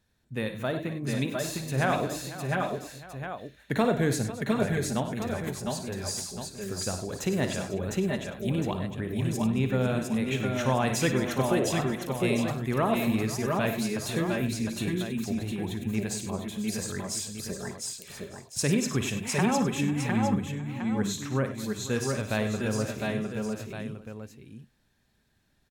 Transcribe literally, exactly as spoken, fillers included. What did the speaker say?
that vaping's meant to help, to help, to help. The kind of person, the kind of person not meant to help is, for example, a teenager or a teenager, anyone really who's never actually tried cigarettes before. And there are fears that vapes are too easy to get for people who've never smoked cigarettes. So here's a question: How do you restrict this availability?